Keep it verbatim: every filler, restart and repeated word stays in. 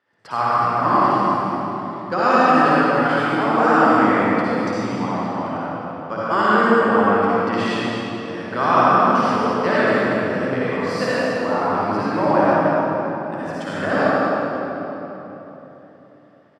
Talking wrong. God never actually allowed you to continue on, but under one condition, that God controlled everything that Pharaoh said while he was in Moab. And as it turned out,